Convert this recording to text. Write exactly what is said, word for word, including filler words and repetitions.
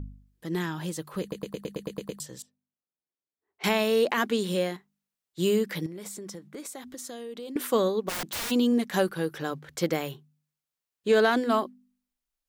But now here's a quick answers. Hey, Abby here. You can listen to this episode in full by joining the Coco Club today. You'll unlock